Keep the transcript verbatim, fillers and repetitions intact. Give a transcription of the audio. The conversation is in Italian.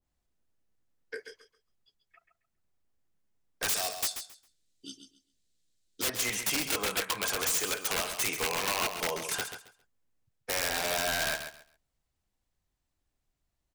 Esatto. Leggi il titolo ed è come se avessi letto l'articolo, no? A volte. Eh,